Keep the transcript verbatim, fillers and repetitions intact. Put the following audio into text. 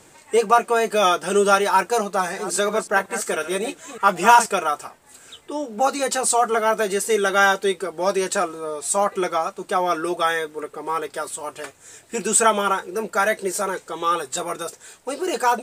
एक बार को एक धनुधारी आर्कर होता है, इस जगह पर प्रैक्टिस कर रहा था, यानी अभ्यास कर रहा था, तो बहुत ही अच्छा शॉट लगा रहा था। जैसे लगाया तो एक बहुत ही अच्छा शॉट लगा, तो क्या हुआ, लोग आए, बोले कमाल है, क्या शॉट है। फिर दूसरा मारा, एकदम करेक्ट निशाना, कमाल है, जबरदस्त। वहीं पर एक आदमी